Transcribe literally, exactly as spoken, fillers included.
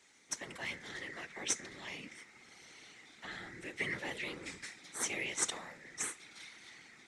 what's been going on in my personal life. Um, we've been weathering serious storms,